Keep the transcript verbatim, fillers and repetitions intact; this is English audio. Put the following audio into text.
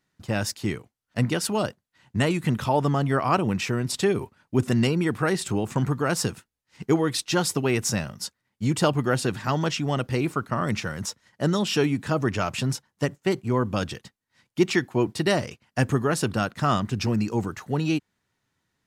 Q. And guess what? Now you can call them on your auto insurance too with the Name Your Price tool from Progressive. It works just the way it sounds. You tell Progressive how much you want to pay for car insurance, and they'll show you coverage options that fit your budget. Get your quote today at progressive dot com to join the over twenty-eight.